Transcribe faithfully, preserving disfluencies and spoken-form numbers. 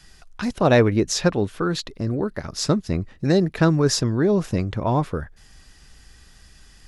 I thought I would get settled first and work out something, and then come with some real thing to offer.